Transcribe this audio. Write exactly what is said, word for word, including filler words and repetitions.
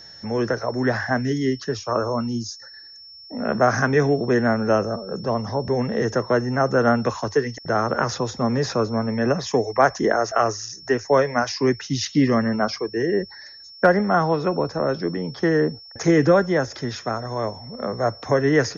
مورد قبول همه کشورها نیست و همه حقوق بین‌الملل‌ها به اون اعتقادی ندارن، به خاطر اینکه در اساسنامه سازمان ملل صحبتی از از دفاع مشروع پیشگیرانه نشده. در این مواضع با توجه به اینکه تعدادی از کشورها و پاره‌ای از